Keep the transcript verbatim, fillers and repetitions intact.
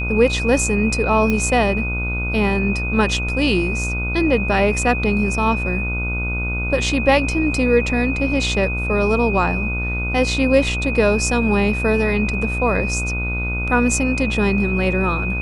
The witch listened to all he said, and, much pleased, ended by accepting his offer. But she begged him to return to his ship for a little while, as she wished to go some way further into the forest, promising to join him later on.